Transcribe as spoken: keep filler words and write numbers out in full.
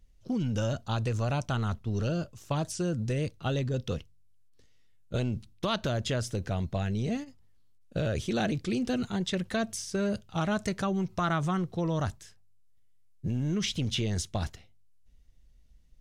ascundă adevărata natură față de alegători. În toată această campanie, Hillary Clinton a încercat să arate ca un paravan colorat. Nu știm ce e în spate.